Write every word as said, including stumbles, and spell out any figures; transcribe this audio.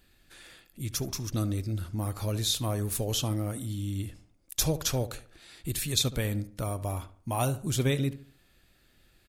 i to tusind nitten. Mark Hollis var jo forsanger i Talk Talk, et firser-band, der var meget usædvanligt.